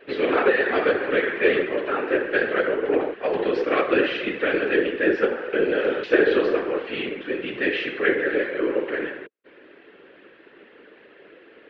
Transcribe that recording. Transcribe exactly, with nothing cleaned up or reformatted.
Zona de avea proiecte importante pentru aeroport, autostradă și trenuri de viteză. În sensul ăsta vor fi gândite și proiectele europene.